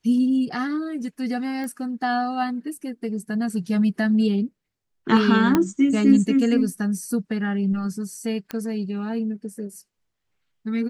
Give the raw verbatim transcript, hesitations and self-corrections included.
Sí, ah, yo, tú ya me habías contado antes que te gustan así que a mí también, Ajá, que, sí, que hay sí, gente sí, que le sí. gustan súper arenosos, secos, ahí yo, ay, no, ¿qué es eso? No me